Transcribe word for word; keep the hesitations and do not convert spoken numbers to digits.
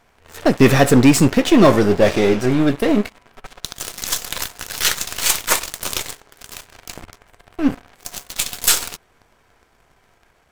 I feel like they've had some decent pitching over the decades, you would think. Hmm.